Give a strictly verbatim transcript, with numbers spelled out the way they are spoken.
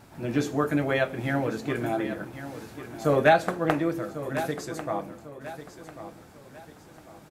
And they're just working their way up in here, and we'll just get them out of here. So that's what we're going to do with her. We're going to fix this problem.